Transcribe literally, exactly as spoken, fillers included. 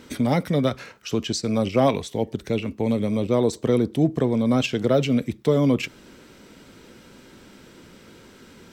naknada, što će se nažalost, opet kažem, ponavljam, nažalost preliti upravo na naše građane i to je ono